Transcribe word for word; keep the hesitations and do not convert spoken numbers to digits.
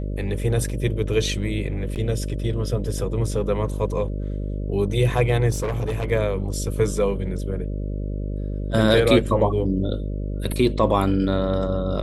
ان في ناس كتير بتغش بيه، ان في ناس كتير مثلا بتستخدمه استخدامات خاطئة. ودي حاجة يعني الصراحة دي حاجة مستفزة أوي بالنسبة لي. انت آه، ايه رأيك اكيد في طبعا. الموضوع؟ اكيد طبعا.